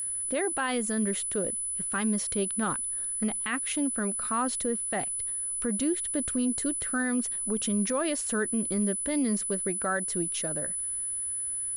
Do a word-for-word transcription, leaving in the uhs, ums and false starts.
Thereby is understood, if I mistake not, an action from cause to effect, produced between two terms which enjoy a certain independence with regard to each other.